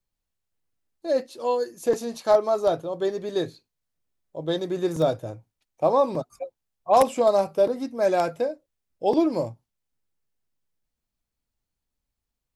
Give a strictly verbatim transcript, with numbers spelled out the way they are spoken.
Hiç o sesini çıkarmaz zaten. O beni bilir. O beni bilir zaten. Tamam mı? Sen al şu anahtarı, git Melahat'e. Olur mu?